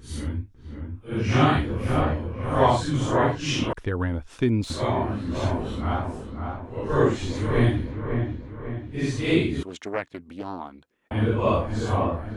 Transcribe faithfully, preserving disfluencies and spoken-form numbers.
A giant fell across his right cheek. There ran a thin scar into his mouth. Approached his companion. His gaze was directed beyond and above his heart.